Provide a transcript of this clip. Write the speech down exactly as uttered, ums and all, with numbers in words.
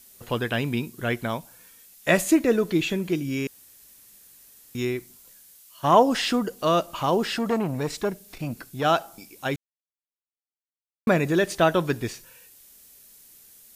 For the time being right now asset allocation के लिए ये how should how should an investor think या आई manager, let's start of with this.